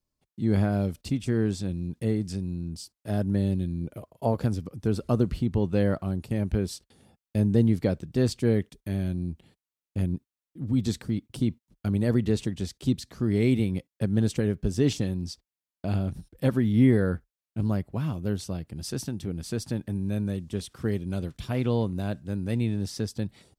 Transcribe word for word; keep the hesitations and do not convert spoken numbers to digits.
you have teachers and aides and admin and all kinds of, there's other people there on campus. And then you've got the district and, and we just cre- keep, I mean, every district just keeps creating administrative positions uh, every year. I'm like, wow, there's like an assistant to an assistant. And then they just create another title and that, then they need an assistant.